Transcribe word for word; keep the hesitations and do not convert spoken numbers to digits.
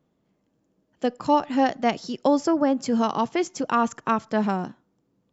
the court heard that he also went to her office to ask after her